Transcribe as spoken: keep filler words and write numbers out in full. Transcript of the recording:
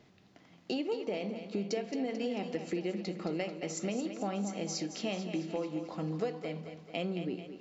Even then, you definitely have the freedom to collect as many points as you can before you convert them anyway.